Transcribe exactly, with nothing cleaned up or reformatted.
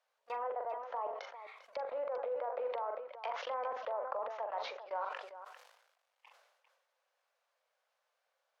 ഞങ്ങളുടെ website W W W dot എസ്ലാഡസ് dot com സന്ദർശിക്കുക.